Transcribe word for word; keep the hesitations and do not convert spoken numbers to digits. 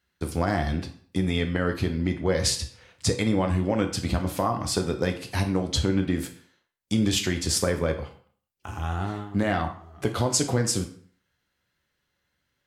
of land in the American Midwest to anyone who wanted to become a farmer so that they had an alternative industry to slave labor. Ah. Now, the consequence of